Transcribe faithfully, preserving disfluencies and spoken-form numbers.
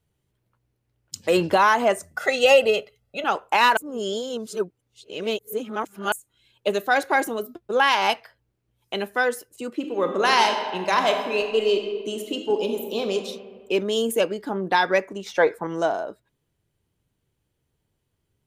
And God has created, you know, Adam. If the first person was black and the first few people were black and God had created these people in his image, it means that we come directly straight from love.